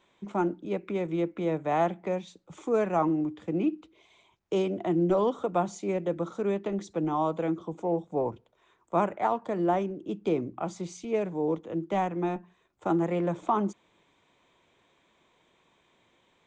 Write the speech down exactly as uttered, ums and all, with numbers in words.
van E P W P-werkers voorrang moet geniet en 'n nul-gebaseerde begrotingsbenadering gevolg word, waar elke lyn-item assesseer word in terme van relevantie